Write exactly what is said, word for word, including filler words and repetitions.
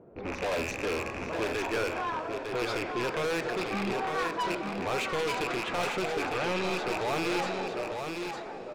The slides too. Were they good? There's some peanut butter cookies, marshmallow dipping chocolates with brownies or blondies.